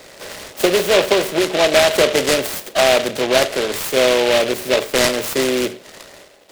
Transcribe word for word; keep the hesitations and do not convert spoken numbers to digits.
So this is our first week one matchup against uh, the Directors. So uh, this is our fantasy